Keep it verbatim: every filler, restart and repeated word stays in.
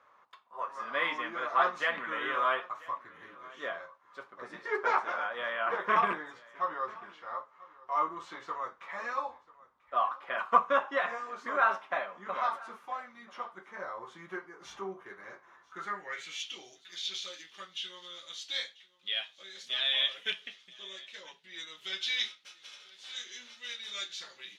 Oh, this is amazing, oh, yeah, but like generally you're like, I fucking hate this shit. Yeah, just because it's expensive. That, yeah, yeah. yeah caviar, caviar is a good shout. I would also say something like kale. Oh, kale. yeah. Who like, has kale? You Come have on. to finely chop the kale so you don't get the stalk in it, because otherwise the stalk is just like you're crunching on a, a stick. Yeah. Like, it's yeah, yeah. But like kale being a veggie, who really likes that meat?